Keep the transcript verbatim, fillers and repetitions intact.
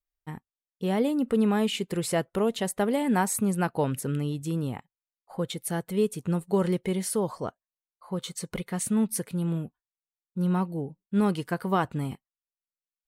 И олени, понимающие, трусят прочь, оставляя нас с незнакомцем наедине. Хочется ответить, но в горле пересохло. Хочется прикоснуться к нему. Не могу, ноги как ватные.